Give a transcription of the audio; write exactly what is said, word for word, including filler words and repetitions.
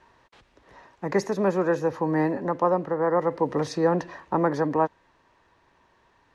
Aquestes mesures de foment no poden preveure repoblacions amb exemplars